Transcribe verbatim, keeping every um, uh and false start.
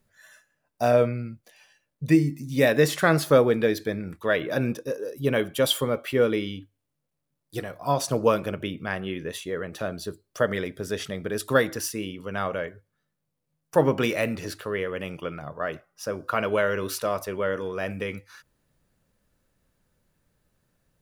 Um, the yeah, this transfer window's been great, and uh, you know, just from a purely, you know, Arsenal weren't going to beat Man U this year in terms of Premier League positioning, but it's great to see Ronaldo probably end his career in England now, right? So kind of where it all started, where it all ending.